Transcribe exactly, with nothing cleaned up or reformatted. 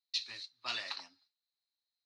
Valerian.